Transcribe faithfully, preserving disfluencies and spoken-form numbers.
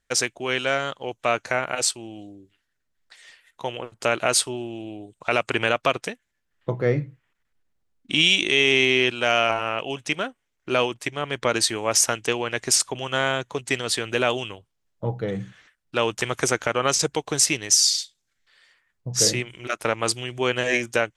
la secuela opaca a su, como tal, a su, a la primera parte. Ok. Y eh, la última, la última me pareció bastante buena, que es como una continuación de la uno. Ok, La última que sacaron hace poco en cines. ok. Sí, la trama es muy buena y da